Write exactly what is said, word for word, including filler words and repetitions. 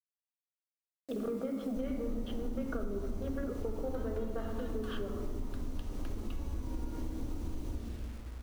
Ils ont décidé de l'utiliser comme cible au cours de l'exercice de tir.